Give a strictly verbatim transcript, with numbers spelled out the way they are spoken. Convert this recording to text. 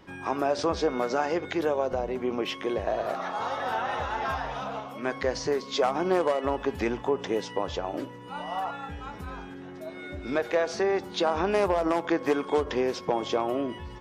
हम ऐसों से मज़ाहिब की रवादारी भी मुश्किल है। मैं कैसे चाहने वालों के दिल को ठेस पहुंचाऊं, मैं कैसे चाहने वालों के दिल को ठेस पहुंचाऊं।